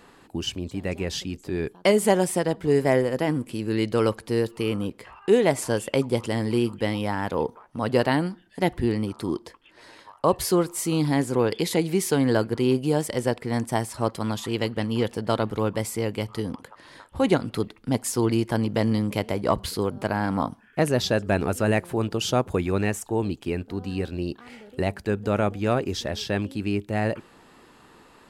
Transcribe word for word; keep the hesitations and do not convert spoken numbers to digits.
mint idegesítő. Ezzel a szereplővel rendkívüli dolog történik. Ő lesz az egyetlen légben járó. Magyarán repülni tud. Abszurd színházról és egy viszonylag régi, az ezerkilencszázhatvanas években írt darabról beszélgetünk. Hogyan tud megszólítani bennünket egy abszurd dráma? Ez esetben az a legfontosabb, hogy Ionesco miként tud írni. Legtöbb darabja, és ez sem kivétel,